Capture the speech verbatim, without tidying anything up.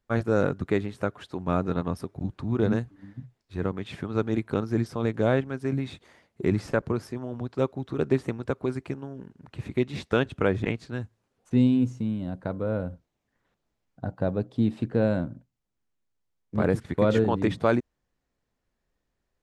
mais da- do que a gente está acostumado na nossa cultura, né? Uhum. Geralmente filmes americanos eles são legais, mas eles eles se aproximam muito da cultura deles. Tem muita coisa que não que fica distante pra gente, né? Sim, sim, acaba, acaba que fica meio que Parece que fica fora de. descontextualizado.